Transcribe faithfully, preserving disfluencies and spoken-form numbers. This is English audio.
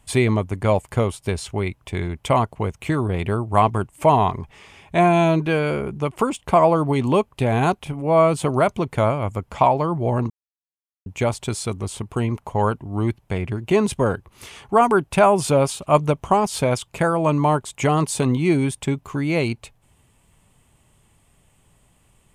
Museum of the Gulf Coast this week to talk with curator Robert Fong. And uh, the first collar we looked at was a replica of a collar worn by Justice of the Supreme Court Ruth Bader Ginsburg. Robert tells us of the process Carolyn Marks Johnson used to create